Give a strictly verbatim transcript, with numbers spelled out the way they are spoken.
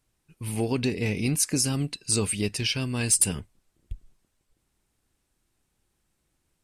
Wurde er insgesamt sowjetischer Meister.